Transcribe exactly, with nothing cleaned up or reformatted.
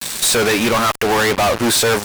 so that you don't have to worry about who served